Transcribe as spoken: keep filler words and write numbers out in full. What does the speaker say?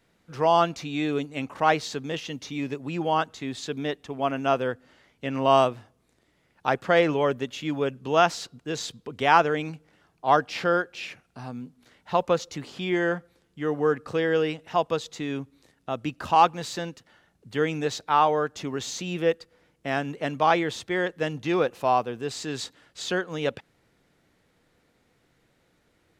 drawn to you and, and Christ's submission to you that we want to submit to one another in love. I pray, Lord, that you would bless this gathering, our church. Um, help us to hear your word clearly. Help us to uh, be cognizant during this hour to receive it. And, and by your Spirit, then do it, Father. This is certainly a